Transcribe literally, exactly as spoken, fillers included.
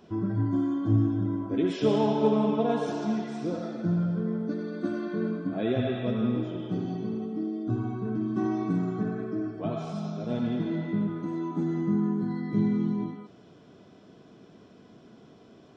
Пришел к вам проститься, а я бы подмышку вас хоронил.